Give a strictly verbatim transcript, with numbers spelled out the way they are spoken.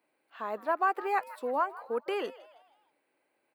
ᱦᱟᱭᱫᱨᱟᱵᱟᱫ ᱨᱮᱭᱟᱜ ᱥᱳᱣᱟᱝᱠ ᱦᱳᱴᱮᱞ?